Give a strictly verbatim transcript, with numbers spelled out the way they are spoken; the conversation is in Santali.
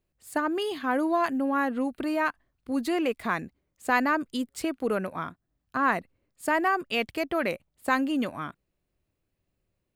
ᱥᱟᱢᱤ ᱦᱟᱲᱩᱣᱟᱜ ᱱᱚᱣᱟ ᱨᱩᱯ ᱨᱮᱭᱟᱜ ᱯᱩᱡᱟᱹ ᱞᱮᱠᱷᱟᱱ ᱥᱟᱱᱟᱢ ᱤᱪᱪᱷᱟᱹ ᱯᱩᱨᱩᱱᱚᱜᱼᱟ ᱟᱨ ᱥᱟᱱᱟᱢ ᱮᱴᱠᱮᱴᱚᱬᱮ ᱥᱟᱹᱜᱤᱧᱚᱜᱼᱟ ᱾